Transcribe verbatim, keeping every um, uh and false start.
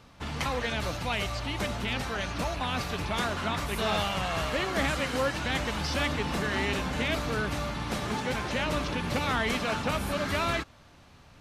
Now we're going to have a fight. Stephen Kemper and Tomas Tatar dropped the glove. Uh, they were having words back in the second period, and Kemper is going to challenge Tatar. He's a tough little guy.